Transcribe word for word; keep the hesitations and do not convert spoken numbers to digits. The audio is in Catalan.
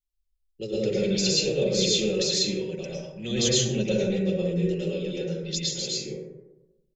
La determinació de l'acció de l'acció, però, no és completament dependent de la via d'administració.